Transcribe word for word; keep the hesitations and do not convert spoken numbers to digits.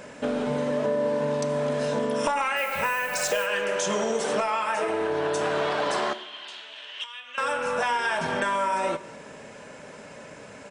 I can't stand to fly. I'm not that nice.